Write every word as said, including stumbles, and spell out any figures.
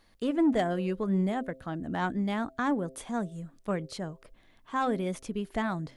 Even though you will never climb the mountain now, I will tell you, for a joke, how it is to be found.